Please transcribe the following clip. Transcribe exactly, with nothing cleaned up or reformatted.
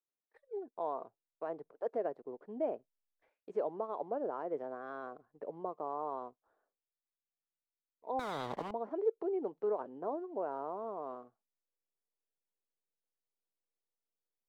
어, 완전 뿌듯해가지고. 근데 이제 엄마가, 엄마도 나와야 되잖아. 근데 엄마가, 어, 엄마가 삼십 분이 넘도록 안 나오는 거야.